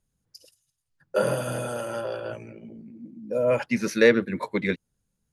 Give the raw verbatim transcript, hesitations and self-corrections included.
Ähm, ach, dieses Label mit dem Krokodil.